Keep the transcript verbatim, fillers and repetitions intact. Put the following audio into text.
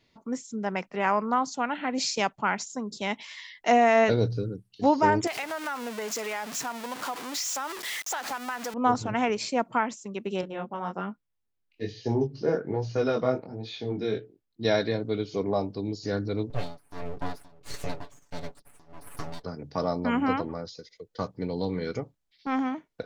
yapmışsın demektir. Yani ondan sonra her işi yaparsın ki. Ee, evet evet. Bu bence en önemli beceri. Yani sen bunu kapmışsan zaten bence bundan sonra her işi yaparsın gibi geliyor bana da. Kesinlikle. Mesela ben hani şimdi yer yer böyle zorlandığımız yerler oldu. Hani para anlamında da maalesef çok tatmin olamıyorum. Hı hı.